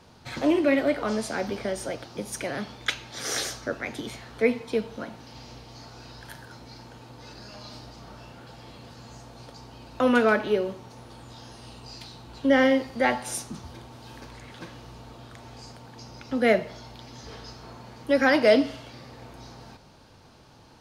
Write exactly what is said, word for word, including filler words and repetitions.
I'm gonna burn it like on the side because like it's gonna hurt my teeth. Three, two, one. Oh my god, ew. That, that's... Okay. They're kind of good.